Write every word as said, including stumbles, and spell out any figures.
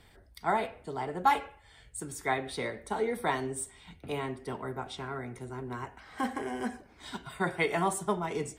All right, delight of the bite. Subscribe, share, tell your friends, and don't worry about showering because I'm not. All right, and also my, it's